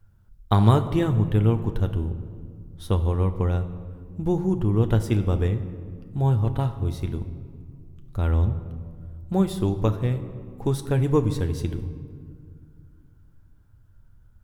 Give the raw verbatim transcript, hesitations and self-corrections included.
আমাক দিয়া হোটেলৰ কোঠাটো চহৰৰ পৰা বহু দূৰত আছিল বাবে মই হতাশ হৈছিলোঁ কাৰণ মই চৌপাশে খোজ কাঢ়িব বিচাৰিছিলোঁ।